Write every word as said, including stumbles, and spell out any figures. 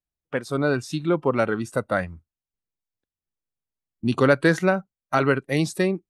Persona del siglo por la revista Time. Nikola Tesla, Albert Einstein